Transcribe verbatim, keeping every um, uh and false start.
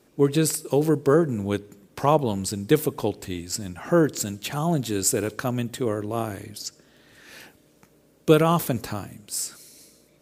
We're just overburdened with problems and difficulties and hurts and challenges that have come into our lives. But oftentimes,